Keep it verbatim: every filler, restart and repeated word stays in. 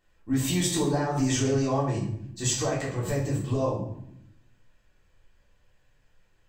refused to allow the Israeli army to strike a preventive blow